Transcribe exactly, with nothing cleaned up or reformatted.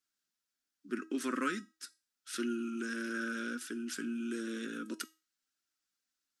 بالاوفر رايد في ال في ال في البطاريه